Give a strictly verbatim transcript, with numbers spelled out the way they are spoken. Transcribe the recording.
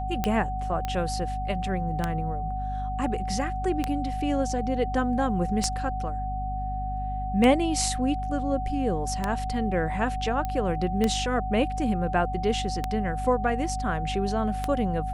Egad, thought Joseph, entering the dining room, I exactly begin to feel as I did at Dum Dum with Miss Cutler. Many sweet little appeals, half tender, half jocular, did Miss Sharp make to him about the dishes at dinner, for by this time she was on a footing of